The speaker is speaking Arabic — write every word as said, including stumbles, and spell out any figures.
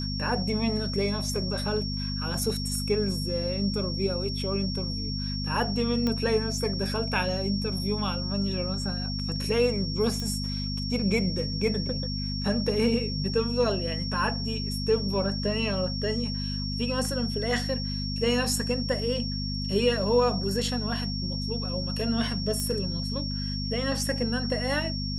تعدي منه تلاقي نفسك دخلت على سوفت سكيلز انترفيو او اتش ار انترفيو، تعدي منه تلاقي نفسك دخلت على انترفيو مع المانجر مثلا، فتلاقي البروسيس كتير جدا جدا. فانت ايه بتفضل يعني تعدي ستيب ورا التانية ورا التانية، وتيجي مثلا في الاخر تلاقي نفسك انت ايه، هي هو بوزيشن واحد مطلوب او مكان واحد بس اللي مطلوب، تلاقي نفسك ان انت قاعد